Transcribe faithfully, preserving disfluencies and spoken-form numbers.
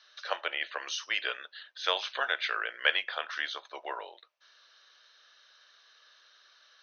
company from Sweden sells furniture in many countries of the world.